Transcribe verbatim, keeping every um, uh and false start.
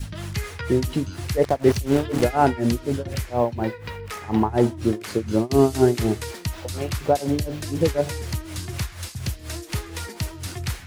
tem que ter a cabeça no lugar, né? Muito legal, mas a mais que você ganha, realmente o cara ganha muita graça.